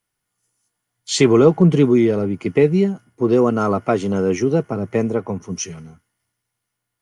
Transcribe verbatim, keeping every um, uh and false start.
Si voleu contribuir a la Viquipèdia, podeu anar a la pàgina d'ajuda per aprendre com funciona.